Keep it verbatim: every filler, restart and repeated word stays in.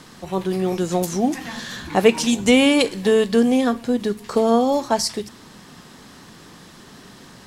Randonnions devant vous, avec l'idée de donner un peu de corps à ce que